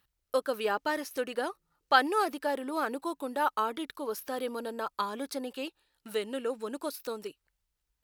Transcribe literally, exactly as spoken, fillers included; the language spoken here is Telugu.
ఒక వ్యాపారస్తుడిగా, పన్ను అధికారులు అనుకోకుండా ఆడిట్కు వస్తారేమోనన్న ఆలోచనకే వెన్నులో వొణుకొస్తోంది.